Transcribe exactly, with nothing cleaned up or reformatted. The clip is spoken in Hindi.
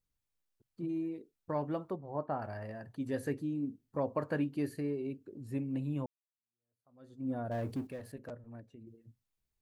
कि प्रॉब्लम तो बहुत आ रहा है यार, कि जैसे कि प्रॉपर तरीके से एक जिम नहीं हो, समझ नहीं आ रहा है कि कैसे करना चाहिए।